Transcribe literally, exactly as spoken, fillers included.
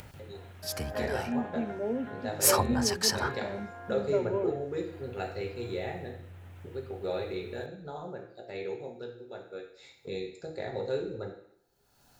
していけない。そんな弱者だ。Đôi khi mình cũng không biết là thiệt hay giả nữa. Một cái cuộc gọi điện đến nói mình đầy đủ thông tin của mình rồi thì tất cả mọi thứ mình